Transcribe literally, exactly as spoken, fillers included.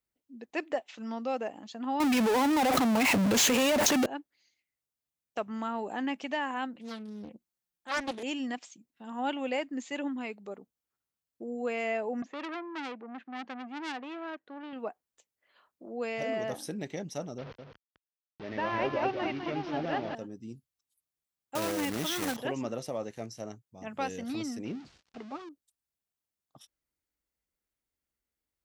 بتبدأ في الموضوع ده عشان هو بيبقوا هم رقم واحد، بس هي بتبقى طب ما هو انا كده هعم يعني اعمل ايه لنفسي؟ فهو الولاد مصيرهم هيكبروا و... ومصيرهم هيبقوا مش معتمدين عليها طول الوقت و حلو، ده في سن كام سنة ده؟ يعني ده هو عادي هيقعدوا اول قد ما ايه كام يدخلوا سنة المدرسة معتمدين؟ اول ما آه يدخلوا ماشي، هيدخلوا المدرسة المدرسة بعد كام سنة؟ بعد اربع خمس سنين سنين؟ اربعة.